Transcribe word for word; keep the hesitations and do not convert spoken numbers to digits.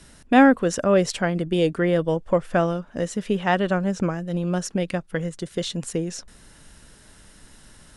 Merrick was always trying to be agreeable, poor fellow, as if he had it on his mind that he must make up for his deficiencies.